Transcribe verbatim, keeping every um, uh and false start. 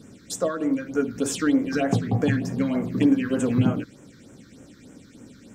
starting, the, the, the string is actually bent going into the original note.